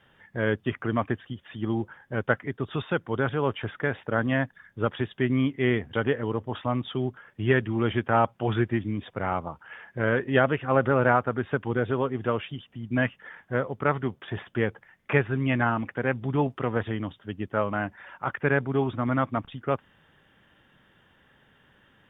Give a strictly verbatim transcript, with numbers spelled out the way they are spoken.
těch klimatických cílů, tak i to, co se podařilo české straně za přispění i řadě europoslanců, je důležitá pozitivní zpráva. Já bych ale byl rád, aby se podařilo i v dalších týdnech opravdu přispět ke změnám, které budou pro veřejnost viditelné a které budou znamenat například